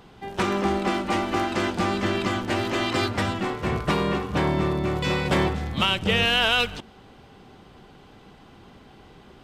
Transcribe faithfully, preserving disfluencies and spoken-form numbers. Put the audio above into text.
My gal